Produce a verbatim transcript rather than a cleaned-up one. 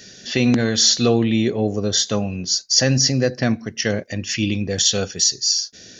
Fingers slowly over the stones, sensing their temperature and feeling their surfaces.